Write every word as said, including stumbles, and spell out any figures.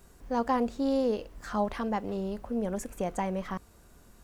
แล้วการที่เขาทำแบบนี้คุณเหมียวรู้สึกเสียใจไหมคะ